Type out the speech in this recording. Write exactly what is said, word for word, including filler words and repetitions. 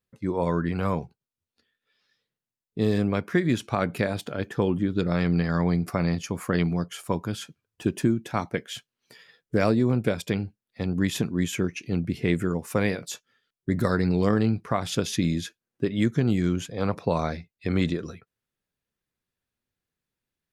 you already know. In my previous podcast, I told you that I am narrowing Financial Framework's focus to two topics: value investing and recent research in behavioral finance regarding learning processes that you can use and apply immediately.